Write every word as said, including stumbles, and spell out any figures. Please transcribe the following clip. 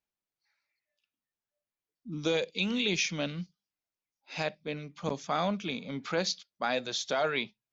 The Englishmen had been profoundly impressed by the story.